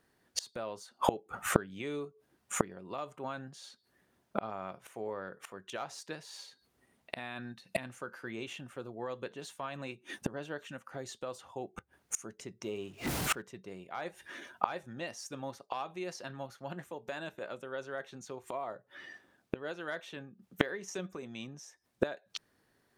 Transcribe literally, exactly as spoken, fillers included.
spells hope for you, for your loved ones, uh, for for justice, and and for creation, for the world. But just finally, the resurrection of Christ spells hope for today, for today. I've I've missed the most obvious and most wonderful benefit of the resurrection so far. The resurrection very simply means that